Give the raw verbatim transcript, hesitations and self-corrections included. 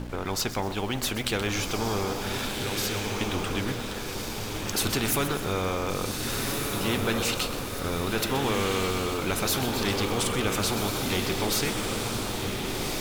euh, lancé par Andy Robbins, celui qui avait justement euh, lancé Android au tout début. Ce téléphone, euh, il est magnifique. Euh, honnêtement, euh, la façon dont il a été construit, la façon dont il a été pensé,